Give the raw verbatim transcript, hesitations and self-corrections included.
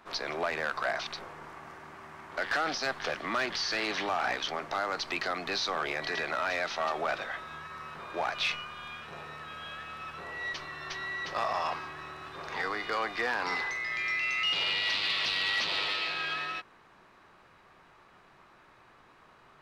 in light aircraft. A concept that might save lives when pilots become disoriented in I F R weather. Watch. Uh-oh. Here we go again.